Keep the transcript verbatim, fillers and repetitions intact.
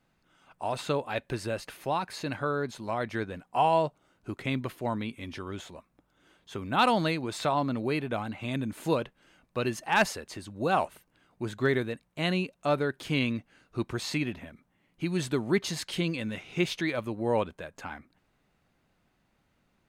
Also, I possessed flocks and herds larger than all who came before me in Jerusalem. So not only was Solomon waited on hand and foot, but his assets, his wealth, was greater than any other king who preceded him. He was the richest king in the history of the world at that time.